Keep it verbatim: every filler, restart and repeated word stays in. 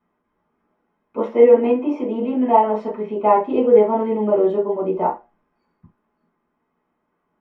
Posteriormente i sedili non erano sacrificati e godevano di numerose comodità.